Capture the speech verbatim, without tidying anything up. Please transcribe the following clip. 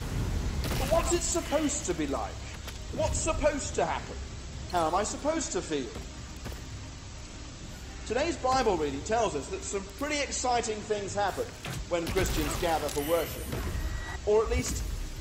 But what's it supposed to be like? What's supposed to happen? How am I supposed to feel? Today's Bible reading tells us that some pretty exciting things happen when Christians gather for worship. Or at least,